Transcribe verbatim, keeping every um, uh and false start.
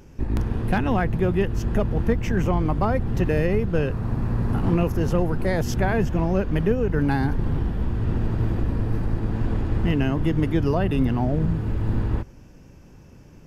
Kind of like to go get a couple of pictures on my bike today, but I don't know if this overcast sky is going to let me do it or not. You know, give me good lighting and all.